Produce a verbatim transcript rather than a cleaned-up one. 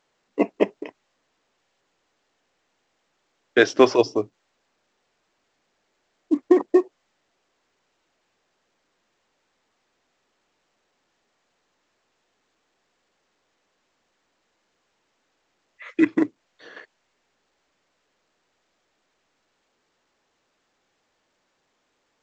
Pesto soslu.